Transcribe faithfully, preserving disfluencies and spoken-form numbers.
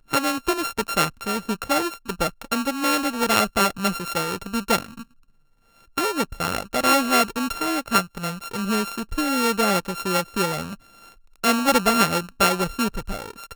Having finished the chapter, he closed the book and demanded what I thought necessary to be done. I replied that I had entire confidence in his superior delicacy of feeling, and would abide by what he proposed.